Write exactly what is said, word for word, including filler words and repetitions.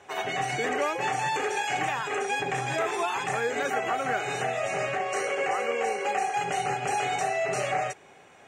Singkong? Iya. Iya gua. Oh, ini nasi palu ya?